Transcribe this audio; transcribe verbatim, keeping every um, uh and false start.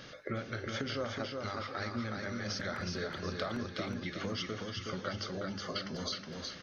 Leutnant Fischer hat nach eigenem Ermessen gehandelt und damit gegen die Vorschriften von ganz oben verstoßen.